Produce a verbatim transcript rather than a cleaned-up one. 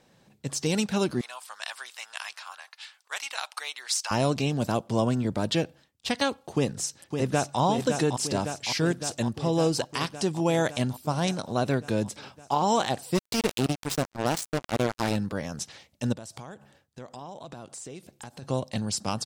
It's Danny Pellegrino from Everything Iconic. Ready to upgrade your style game without blowing your budget? Check out Quince. They've got all They've the got good all, stuff, got, shirts and polos, activewear, and fine leather goods, all at fifty to eighty percent less than other high-end brands. And the best part? They're all about safe, ethical, and responsible